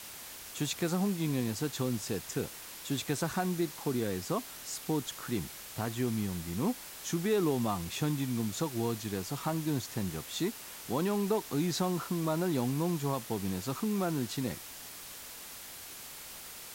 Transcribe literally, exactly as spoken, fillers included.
주식회사 홍진경에서 전세트, 주식회사 한빛코리아에서 스포츠 크림, 다지오 미용비누, 주비의 로망, 현진금속 워즐에서 항균스텐 접시, 원용덕 의성 흑마늘 영농조합법인에서 흑마늘 진액,